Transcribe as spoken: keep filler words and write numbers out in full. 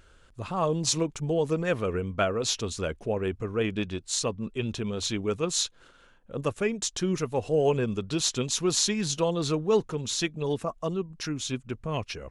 The hounds looked more than ever embarrassed as their quarry paraded its sudden intimacy with us, and the faint toot of a horn in the distance was seized on as a welcome signal for unobtrusive departure.